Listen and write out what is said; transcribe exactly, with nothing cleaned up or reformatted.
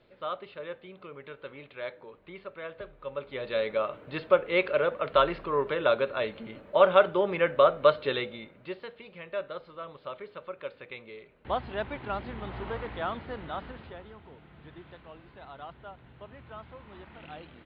सात इशारिया तीन किलोमीटर तवील ट्रैक को तीस अप्रैल तक मुकम्मल किया जाएगा, जिस पर एक अरब अड़तालीस करोड़ रुपए लागत आएगी और हर दो मिनट बाद बस चलेगी, जिससे फी घंटा दस हजार मुसाफिर सफर कर सकेंगे। बस रैपिड ट्रांसिट मंसूबे के क़याम से न सिर्फ शहरियों को जदीद टेक्नोलॉजी से आरास्ता पब्लिक ट्रांसपोर्ट मुयस्सर आएगी,